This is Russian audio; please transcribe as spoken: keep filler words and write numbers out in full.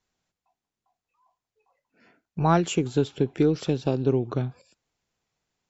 мальчик заступился за друга